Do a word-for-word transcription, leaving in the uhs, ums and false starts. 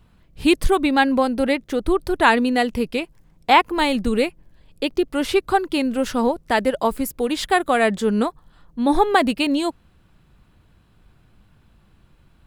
Heathrow বিমানবন্দরের চতুর্থ terminal থেকে এক মাইল দূরে একটি প্রশিক্ষণ কেন্দ্র সহ তাদের অফিস পরিষ্কার করার জন্য মোহাম্মদীকে নিয়োগ করা হয়।